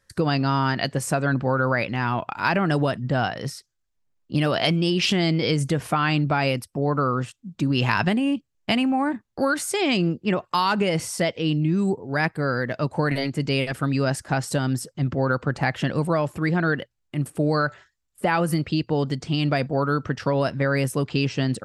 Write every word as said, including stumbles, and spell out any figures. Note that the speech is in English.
going on at the southern border right now, I don't know what does. You know, a nation is defined by its borders. Do we have any anymore? We're seeing, you know, August set a new record, according to data from U S Customs and Border Protection. Overall, three hundred four thousand people detained by Border Patrol at various locations